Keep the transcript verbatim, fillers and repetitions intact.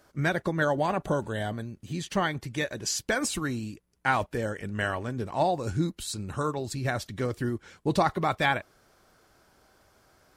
medical marijuana program, and he's trying to get a dispensary out there in Maryland and all the hoops and hurdles he has to go through. We'll talk about that.